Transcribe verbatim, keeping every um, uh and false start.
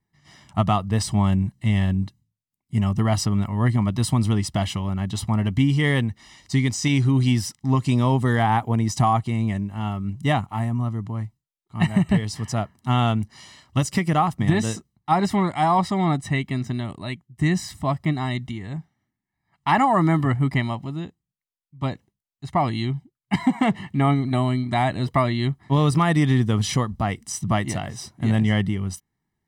about this one and, you know, the rest of them that we're working on, but this one's really special. And I just wanted to be here. And so you can see who he's looking over at when he's talking. And um, yeah, I am Loverboy. Conrad Pierce, what's up? Um, let's kick it off, man. This, the, I just want I also want to take into note, like, this fucking idea. I don't remember who came up with it, but it's probably you. knowing knowing that, it was probably you. Well, it was my idea to do the short bites, the bite yes. size. And yes. then your idea was